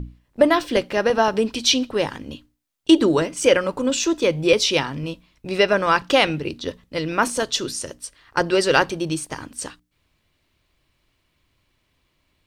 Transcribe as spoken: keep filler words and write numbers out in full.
Ben Affleck aveva venticinque anni. I due si erano conosciuti a dieci anni, vivevano a Cambridge, nel Massachusetts, a due isolati di distanza.